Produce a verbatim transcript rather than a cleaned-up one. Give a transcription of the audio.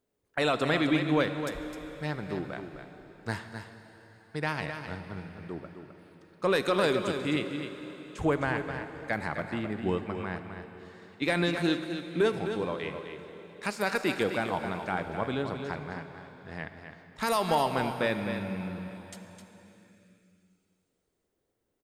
ไอเราจะไม่ไปวิ่งด้วยแม่มันดูแบบนะนะไม่ได้อะมันมันดูแบบก็เลยก็เลยเป็นจุดที่ช่วยมากการหาบัดดี้นี่เวิร์กมากๆอีกอันหนึ่งคือเรื่องของตัวเราเองทัศนคติเกี่ยวกับการออกกำลังกายผมว่าเป็นเรื่องสำคัญมากนะฮะถ้าเรามองมันเป็น